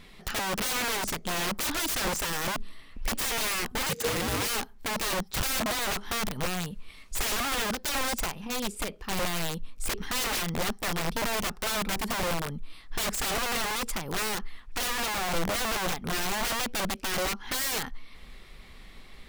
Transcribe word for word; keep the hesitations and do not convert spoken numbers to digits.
โทรเพื่อเลยเสร็จแล้วก็ให้ส่งสารพิจารณาวินิจฉัยว่าเป็นการช่อโดยห้าหรือไม่ศาลรัฐธรรมนูญก็ต้องวินิจฉัยให้เสร็จภายในสิบห้าวันนับแต่วันที่ได้รับร่างรัฐธรรมนูญหากศาลรัฐธรรมนูญวินิจฉัยว่าร่างรัฐธรรมนูญได้บัญญัติไว้ว่าไม่เป็นไปตามวรรคห้า